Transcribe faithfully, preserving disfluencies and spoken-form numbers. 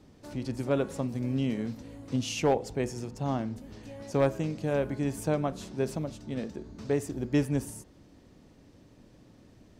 for you to develop something new in short spaces of time. So I think uh, because it's so much, there's so much, you know, basically the business